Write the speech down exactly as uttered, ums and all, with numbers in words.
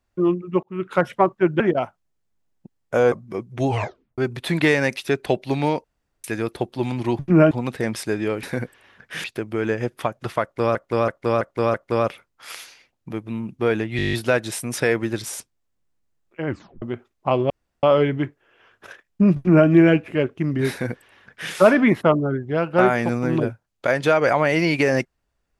Sonunda dokuzu kaçmaktır der ya. Evet, bu ve bütün gelenek işte toplumu temsil ediyor. Toplumun Evet. ruhunu temsil ediyor. İşte böyle hep farklı farklı farklı farklı farklı farklı var. Ve bunun böyle yüzlercesini sayabiliriz. Evet abi. Allah öyle bir neler neler çıkar kim bilir. Garip insanlarız ya. Garip Aynen toplumlar. öyle. Bence abi ama en iyi gelenek